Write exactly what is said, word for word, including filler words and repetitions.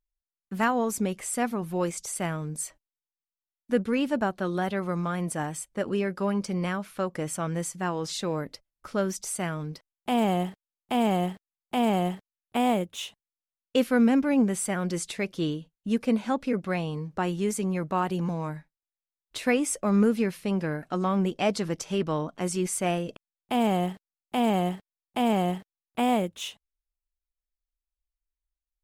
Vowels make several voiced sounds. The brief about the letter reminds us that we are going to now focus on this vowel's short, closed sound. Eh, eh, eh, edge. If remembering the sound is tricky, you can help your brain by using your body more. Trace or move your finger along the edge of a table as you say, eh, eh, eh, edge.